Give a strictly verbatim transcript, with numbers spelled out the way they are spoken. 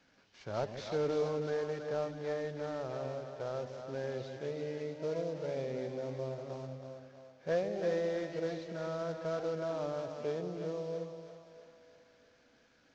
Chakshurumilitam yena tasmai Shri Gurave Namaha. He Krishna Karuna Sindhu